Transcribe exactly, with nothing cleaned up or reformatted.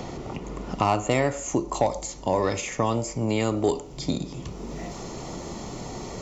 Are there food courts or restaurants near Boat Quay?